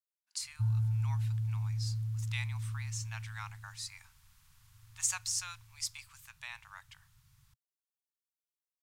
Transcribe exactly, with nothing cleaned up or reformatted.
two of Norfolk Noise with Daniel Frias and Adriana Garcia. This episode, we speak with the band director.